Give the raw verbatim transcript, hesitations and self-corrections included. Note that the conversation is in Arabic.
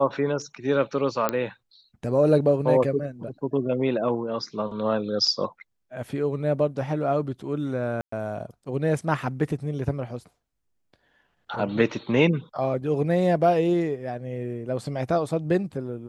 اه، في ناس كتيرة بترقص عليها. طب اقول لك بقى اغنيه هو صوت- كمان بقى. صوته جميل قوي اصلا وائل جسار. في اغنيه برضه حلوه قوي بتقول آه، اغنيه اسمها حبيت اتنين لتامر حسني. أغنية. حبيت اتنين. اه دي اغنيه بقى ايه يعني، لو سمعتها قصاد بنت